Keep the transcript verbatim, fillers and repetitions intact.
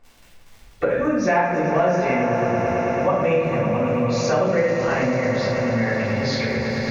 But who exactly was Daniel Boone? What made him one of the most celebrated pioneers in American history?